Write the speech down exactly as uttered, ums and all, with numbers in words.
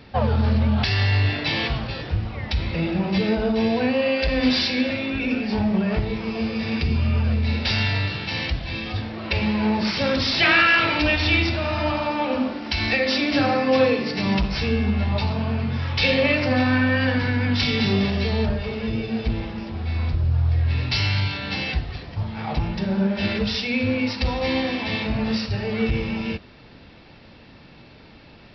And when she's away, ain't no sunshine when she's gone, and she's always gone too long. Anytime she goes away, I wonder if she's gonna stay.